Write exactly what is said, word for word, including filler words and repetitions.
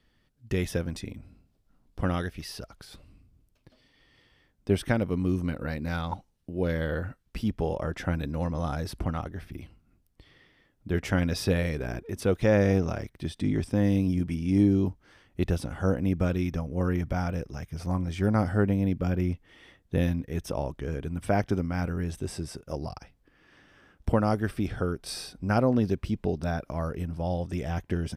Day seventeen. Pornography sucks. There's kind of a movement right now where people are trying to normalize pornography. They're trying to say that it's okay, like, just do your thing, you be you. It doesn't hurt anybody. Don't worry about it. Like, as long as you're not hurting anybody, then it's all good. And the fact of the matter is, this is a lie. Pornography hurts not only the people that are involved, the actors